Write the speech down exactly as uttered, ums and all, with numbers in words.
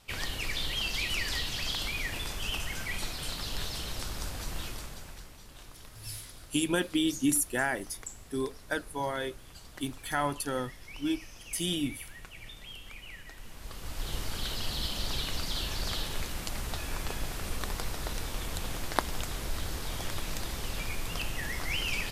He must be disguised to avoid encounter with thieves.